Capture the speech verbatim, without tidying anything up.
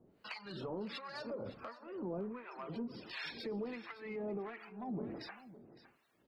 in the zone forever. I will, I will. I'm just waiting for the, uh, the right moment.